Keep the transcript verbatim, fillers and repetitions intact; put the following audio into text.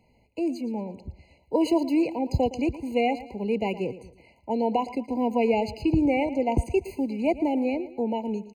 et du monde. Aujourd'hui, on troque les couverts pour les baguettes. On embarque pour un voyage culinaire de la street food vietnamienne aux marmites.